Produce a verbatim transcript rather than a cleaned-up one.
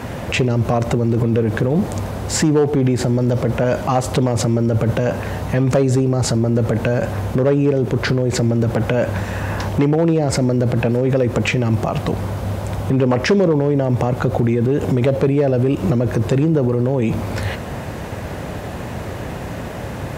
நாம் பார்த்து வந்து கொண்டிருக்கிறோம். சிஓபிடி சம்பந்தப்பட்ட, ஆஸ்துமா சம்பந்தப்பட்ட, எம்பைசீமா சம்பந்தப்பட்ட, நுரையீரல் புற்றுநோய் சம்பந்தப்பட்ட, நிமோனியா சம்பந்தப்பட்ட நோய்களை பற்றி நாம் பார்த்தோம். இன்று மற்றொரு நோய் நாம் பார்க்கக்கூடியது மிகப்பெரிய அளவில் நமக்கு தெரிந்த ஒரு நோய்,